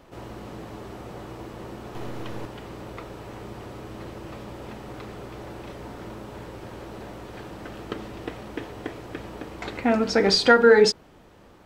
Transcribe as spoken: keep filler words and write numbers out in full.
Kind of looks like a strawberry